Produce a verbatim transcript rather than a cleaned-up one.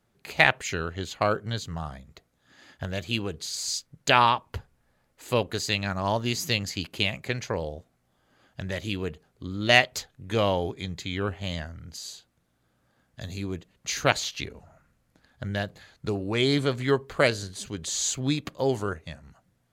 capture his heart and his mind, and that he would stop focusing on all these things he can't control, and that he would let go into your hands, and he would trust you, and that the wave of your presence would sweep over him,